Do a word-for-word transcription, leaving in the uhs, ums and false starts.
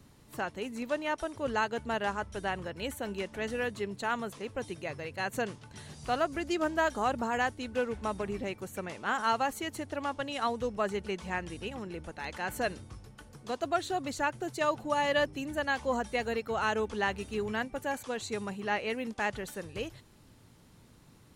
साथै जीवनयापनको लागतमा राहत प्रदान गर्ने संघीय ट्रेजरर जिम चामर्सले प्रतिज्ञा गरेका छन्। तलब वृद्धि भन्दा घर भाडा तीव्र रूपमा बढ़िरहेको समयमा आवासीय क्षेत्रमा पनि आउँदो बजेटले ध्यान दिने उनले बताएका छन्। गत वर्ष विषाक्त च्याउ खुवाएर तीन जनाको हत्या गरेको आरोप लागेकी उनापचास वर्षीय महिला एरिन प्याटरसनले